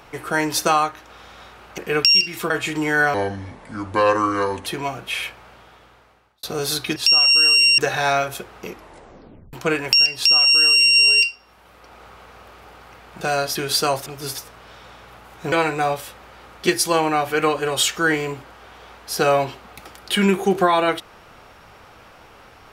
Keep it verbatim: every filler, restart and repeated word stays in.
your crane stock. It'll keep you from charging your um, your battery out too much. So this is good stock, real easy to have. It, put it in a crane stock real easily. That has to do with self. Just done enough, gets low enough, it'll it'll scream. So two new cool products.